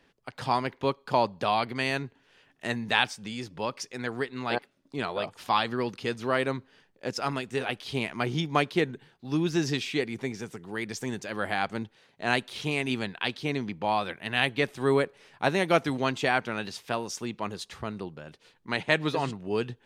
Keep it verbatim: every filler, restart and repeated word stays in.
a comic book called Dog Man, and that's these books, and they're written like, you know, like five-year-old kids write them. It's I'm like, I can't. My he my kid loses his shit. He thinks it's the greatest thing that's ever happened, and I can't even I can't even be bothered. And I get through it. I think I got through one chapter, and I just fell asleep on his trundle bed. My head was on wood,